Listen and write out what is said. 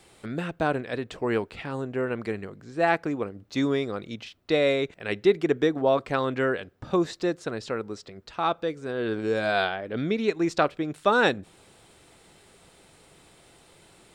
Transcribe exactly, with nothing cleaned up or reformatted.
I map out an editorial calendar, and I'm going to know exactly what I'm doing on each day. And I did get a big wall calendar and Post-its, and I started listing topics, and it immediately stopped being fun.